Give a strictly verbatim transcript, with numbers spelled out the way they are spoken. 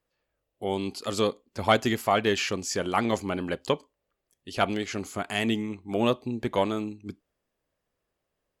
Und also der heutige Fall, der ist schon sehr lang auf meinem Laptop. Ich habe nämlich schon vor einigen Monaten begonnen, mit